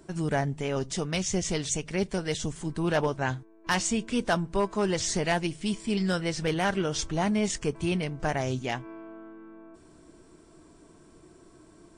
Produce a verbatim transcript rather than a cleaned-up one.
durante ocho meses el secreto de su futura boda, así que tampoco les será difícil no desvelar los planes que tienen para ella.